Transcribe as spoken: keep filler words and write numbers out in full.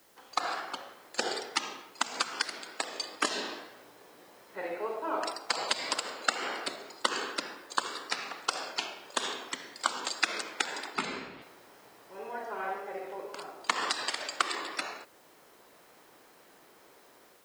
Petticoat pump. One more time, petticoat pump.